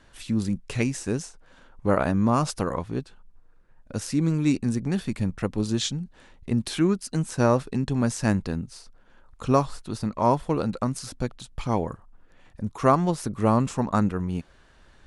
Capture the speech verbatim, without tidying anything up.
fusing cases where I am master of it, a seemingly insignificant preposition intrudes itself into my sentence, clothed with an awful and unsuspected power, and crumbles the ground from under me.